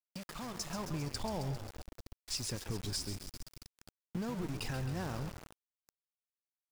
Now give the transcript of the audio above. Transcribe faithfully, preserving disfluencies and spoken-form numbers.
"You can't help me at all," she said hopelessly. "Nobody can now."